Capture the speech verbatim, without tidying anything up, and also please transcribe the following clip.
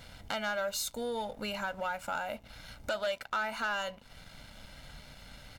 And at our school, we had Wi-Fi. But, like, I had